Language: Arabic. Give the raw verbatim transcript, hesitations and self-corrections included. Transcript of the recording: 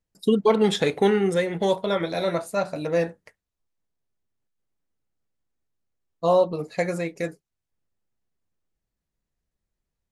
الصوت برضه مش هيكون زي ما هو طالع من الآلة نفسها، خلي بالك. اه، بس حاجة زي كده.